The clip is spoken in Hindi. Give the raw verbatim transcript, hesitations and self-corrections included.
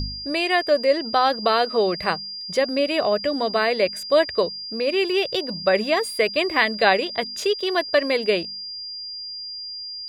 मेरा तो दिल बाग-बाग हो उठा जब मेरे ऑटोमोबाइल एक्सपर्ट को मेरे लिए एक बढ़िया सेकंड हैंड गाड़ी अच्छी कीमत पर मिल गई।